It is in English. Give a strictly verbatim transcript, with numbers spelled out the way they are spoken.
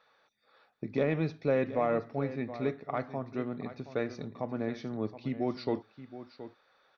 The game is played via a point-and-click, icon-driven interface in combination with keyboard shortcuts.